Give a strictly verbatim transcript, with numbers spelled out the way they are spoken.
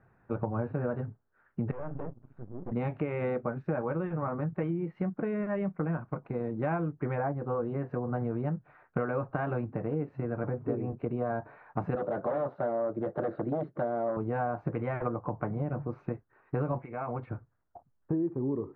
al acomodarse de varios integrantes, Ujú. tenían que ponerse de acuerdo y normalmente ahí siempre habían problemas, porque ya el primer año todo bien, el segundo año bien, pero luego estaban los intereses, de repente alguien Sí. quería hacer otra cosa, o quería estar de solista, o ya se peleaba con los compañeros, entonces eso complicaba mucho. Sí, seguro.